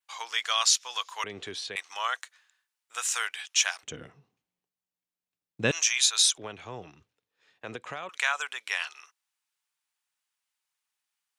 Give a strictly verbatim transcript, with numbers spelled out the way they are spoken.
Holy Gospel according to Saint Mark, the third chapter. Then Jesus went home, and the crowd gathered again.